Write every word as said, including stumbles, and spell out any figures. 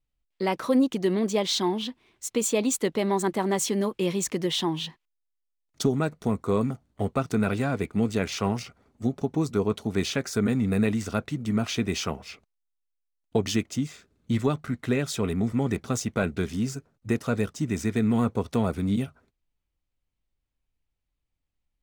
La chronique de Mondial Change, spécialiste paiements internationaux et risques de change. Tourmag point com, en partenariat avec Mondial Change, vous propose de retrouver chaque semaine une analyse rapide du marché des changes. Objectif, y voir plus clair sur les mouvements des principales devises, d'être averti des événements importants à venir,